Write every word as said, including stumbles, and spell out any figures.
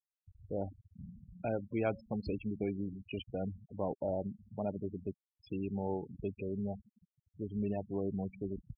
Yeah. Uh, we had this conversation before you just then about um, whenever there's a big team or big game, yeah, doesn't really have to worry much with it.